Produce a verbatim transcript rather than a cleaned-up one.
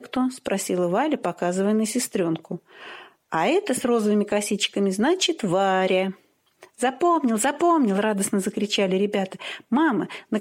«Кто?» – спросила Валя, показывая на сестренку. «А это с розовыми косичками, значит, Варя». «Запомнил, запомнил!» – радостно закричали ребята. «Мама,